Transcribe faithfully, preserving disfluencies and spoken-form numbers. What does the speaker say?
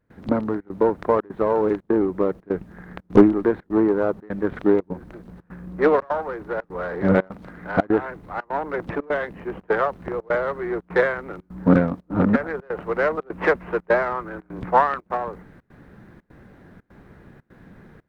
members of both parties always do, but uh, we will disagree without being disagreeable. You were always that way. Yeah. I just, I'm, I'm only too anxious to help you wherever you can. And well, I'll tell you this, whatever the chips are down in foreign policy,